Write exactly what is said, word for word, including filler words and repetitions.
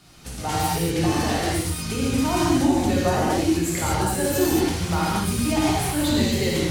Was eleganter ist, den vollen Bogen der beiden Lieblingsgrades dazu. Machen Sie Ihr Extraschnittchen.